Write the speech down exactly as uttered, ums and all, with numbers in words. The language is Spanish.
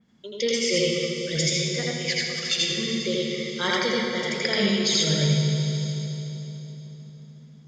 Intercept presenta exclusivamente arte de práctica inusuales.